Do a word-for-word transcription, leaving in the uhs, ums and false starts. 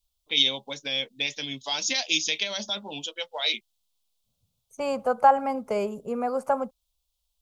que llevo pues de, desde mi infancia y sé que va a estar por mucho tiempo ahí. Sí, totalmente. Y, y me gusta mucho